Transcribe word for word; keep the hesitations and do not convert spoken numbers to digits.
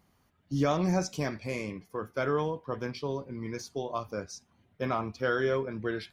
Young has campaigned for federal, provincial and municipal office in Ontario and British